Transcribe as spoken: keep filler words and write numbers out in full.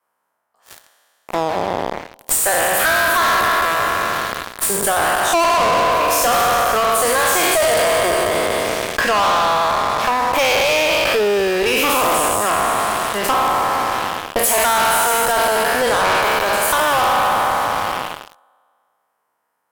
어, 진짜 처음 미션? 그렇지만 실제로 그런 형태의 그 의사선이었어요. 그래서 제가 지금까지 그 나이까지 살아왔